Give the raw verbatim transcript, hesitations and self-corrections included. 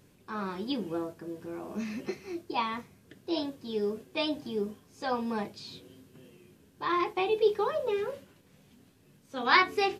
Aw, you're welcome, girl. Yeah, thank you. Thank you so much. But I better be going now. So that's it